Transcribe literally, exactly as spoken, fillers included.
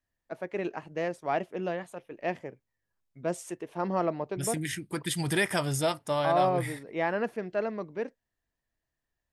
فاكر الاحداث وعارف ايه اللي هيحصل في الاخر، بس تفهمها لما بس تكبر. مش كنتش مدركها بالظبط، اه يا اه لهوي. بز... يعني انا فهمتها لما كبرت.